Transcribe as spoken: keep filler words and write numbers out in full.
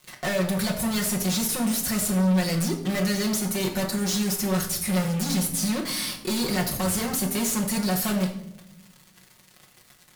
Euh, donc la première c'était gestion du stress et longue maladie, la deuxième c'était pathologie ostéo-articulaire et digestive, et la troisième c'était santé de la femme